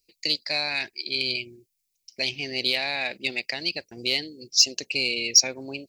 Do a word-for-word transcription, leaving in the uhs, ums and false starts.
eléctrica, eh, la ingeniería biomecánica también. Siento que es algo muy